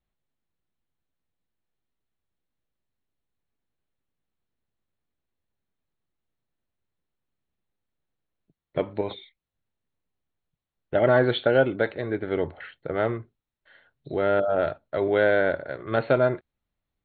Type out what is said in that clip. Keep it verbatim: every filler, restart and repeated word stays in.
طب بص، لو انا عايز اشتغل باك اند ديفلوبر، تمام، و... ومثلا